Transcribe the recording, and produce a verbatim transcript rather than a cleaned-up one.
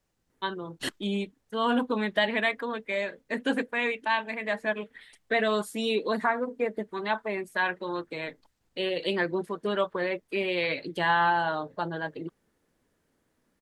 Ah, no. Y todos los comentarios eran como que esto se puede evitar, dejen de hacerlo. Pero sí, es algo que te pone a pensar como que eh, en algún futuro puede que ya cuando la